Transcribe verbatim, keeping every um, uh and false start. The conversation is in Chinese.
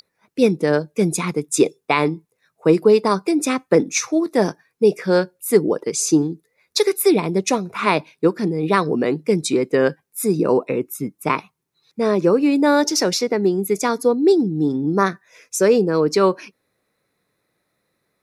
变得更加的简单，回归到更加本初的那颗自我的心。这个自然的状态有可能让我们更觉得自由而自在。那由于呢这首诗的名字叫做命名嘛，所以呢我就